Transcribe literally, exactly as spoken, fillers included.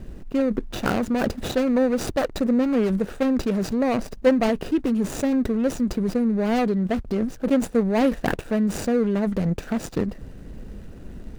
Gilbert Charles might have shown more respect to the memory of the friend he has lost than by keeping his son to listen to his own wild invectives against the wife that friend so loved and trusted.